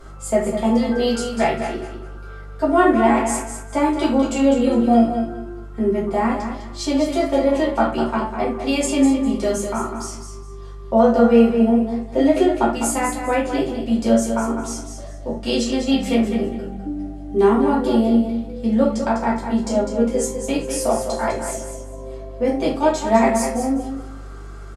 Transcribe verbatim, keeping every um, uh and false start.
said the candidate brightly. Come on, Rags, time to go to your new home. And with that, she lifted the little puppy up and placed him in Peter's arms. All the way home, the little puppy sat quietly in Peter's arms, occasionally trembling. Now again, he looked up at Peter with his big soft eyes. When they got Rags home,